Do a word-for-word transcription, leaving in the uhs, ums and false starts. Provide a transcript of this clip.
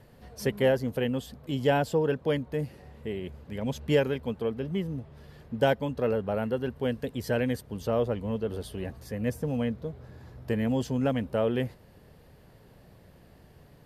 se queda sin frenos y ya sobre el puente, eh, digamos, pierde el control del mismo, da contra las barandas del puente y salen expulsados algunos de los estudiantes. En este momento tenemos un lamentable